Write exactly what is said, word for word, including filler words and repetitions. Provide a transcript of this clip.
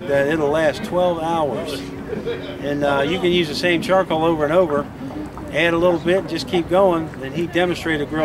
That it'll last twelve hours, and uh, you can use the same charcoal over and over, add a little bit, and just keep going. And he demonstrated a grill